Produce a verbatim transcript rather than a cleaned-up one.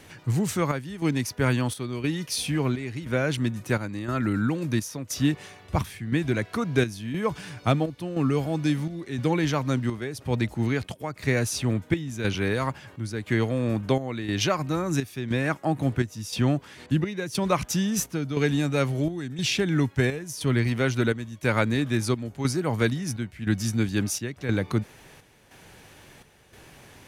vous fera vivre une expérience onorique sur les rivages méditerranéens le long des sentiers parfumés de la Côte d'Azur. À Menton, le rendez-vous est dans les jardins Biovès pour découvrir trois créations paysagères. Nous accueillerons dans les jardins éphémères en compétition hybridation d'artistes d'Aurélien Davroux et Michel Lopez. Sur les rivages de la Méditerranée, des hommes ont posé leurs valises depuis le dix-neuvième siècle. La Côte